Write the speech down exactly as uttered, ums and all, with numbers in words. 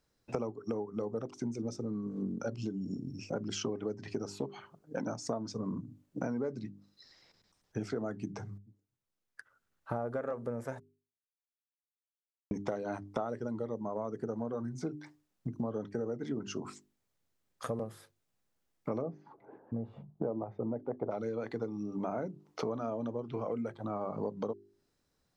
انت لو لو لو جربت تنزل مثلا قبل ال... قبل الشغل بدري كده الصبح، يعني على الساعه مثلا، يعني بدري، هيفرق معاك جدا. هجرب بنصيحتك. تع- يعني تعالى كده نجرب مع بعض كده مره، ننزل نتمرن كده بدري ونشوف. خلاص. خلاص. ماشي. يلا هستناك تاكد عليا بقى كده الميعاد، وانا وانا برضو هقول لك انا بروح